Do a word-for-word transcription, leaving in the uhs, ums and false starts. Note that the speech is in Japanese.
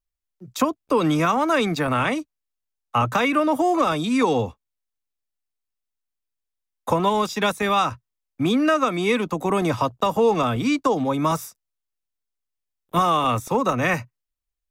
ちょっと似合わないんじゃない？赤色の方がいいよ。このお知らせはみんなが見えるところに貼った方がいいと思います。ああ、そうだね。